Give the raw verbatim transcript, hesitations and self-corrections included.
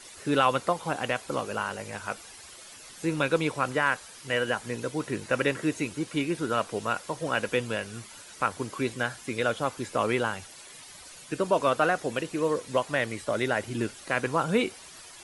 คือเรามันต้องคอยอะแดปตลอดเวลาอะไรเงี้ยครับซึ่งมันก็มีความยากในระดับหนึ่งถ้าพูดถึงแต่ประเด็นคือสิ่งที่พีคที่สุดสำหรับผมอะก็คงอาจจะเป็นเหมือนฝั่งคุณคริสนะสิ่งที่เราชอบคือสตอรี่ไลน์คือต้องบอกก่อนตอนแรกผมไม่ได้คิดว่า Rockman มีสตอรี่ไลน์ที่ลึกกลายเป็นว่าเฮ้ย